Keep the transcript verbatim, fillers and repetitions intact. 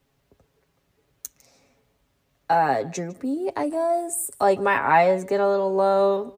uh, droopy, I guess. Like, my eyes get a little low.